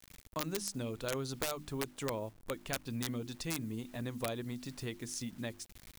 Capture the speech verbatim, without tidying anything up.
On this note, I was about to withdraw, but Captain Nemo detained me and invited me to take a seat next